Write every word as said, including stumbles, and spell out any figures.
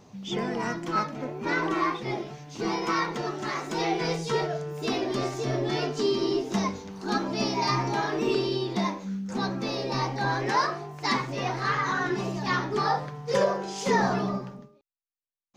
Je l'attrape par la main, je l'embrasse et monsieur, ces messieurs me disent, trempez-la dans l'huile, trempez-la dans l'eau, ça fera un escargot tout chaud.